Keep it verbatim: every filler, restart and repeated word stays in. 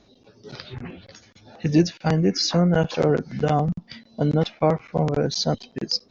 He did find it soon after dawn, and not far from the centrepiece.